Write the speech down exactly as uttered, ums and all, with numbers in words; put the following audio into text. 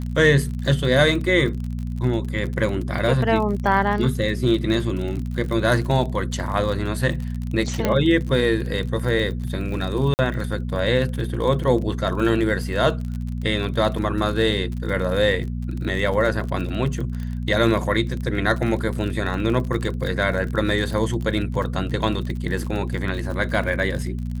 Pues, estuviera bien que como que Que preguntaras así, no preguntaran. sé si tienes un num que preguntaras así como por chat o así, no sé, de que: Sí. "Oye, pues, eh, profe, pues tengo una duda respecto a esto, esto y lo otro", o buscarlo en la universidad, eh, no te va a tomar más de de verdad de media hora, o sea, cuando mucho. Y a lo mejor y te termina como que funcionando, ¿no? Porque, pues, la verdad el promedio es algo superimportante cuando te quieres como que finalizar la carrera y así.